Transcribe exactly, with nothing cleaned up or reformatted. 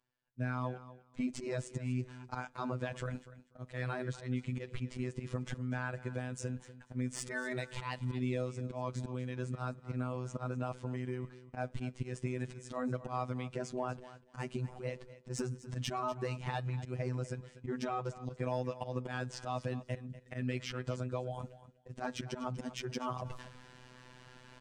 Now, P T S D, I, I'm a veteran, okay, and I understand you can get P T S D from traumatic events, and I mean, staring at cat videos and dogs doing it is not, you know, is not enough for me to have P T S D, and if it's starting to bother me, guess what? I can quit. This is the job they had me do. Hey, listen, your job is to look at all the all the bad stuff and, and, and make sure it doesn't go on. If that's your job, that's your job.